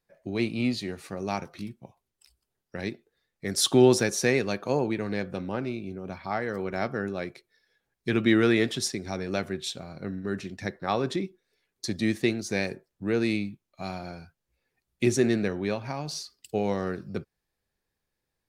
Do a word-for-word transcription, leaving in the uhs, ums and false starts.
way easier for a lot of people, right? And schools that say like, oh, we don't have the money, you know, to hire or whatever, like it'll be really interesting how they leverage uh, emerging technology to do things that really uh, isn't in their wheelhouse or the